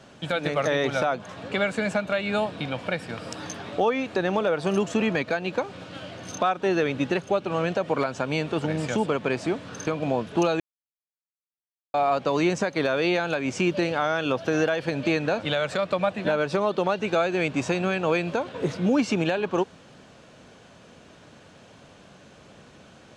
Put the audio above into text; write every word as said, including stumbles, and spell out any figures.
Filtrante particular. Exacto. ¿Qué versiones han traído y los precios? Hoy tenemos la versión Luxury mecánica, parte de veintitrés mil cuatrocientos noventa por lanzamiento, es un súper precio. Como tú la a tu audiencia que la vean, la visiten, hagan los test drive en tiendas. ¿Y la versión automática? La versión automática va de veintiséis mil novecientos noventa, es muy similar al producto.